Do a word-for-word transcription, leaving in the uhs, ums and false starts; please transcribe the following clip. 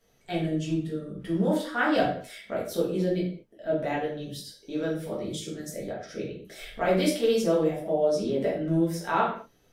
energy to, to move higher, right? So isn't it a better news even for the instruments that you are trading, right? In this case, uh, we have Aussie that moves up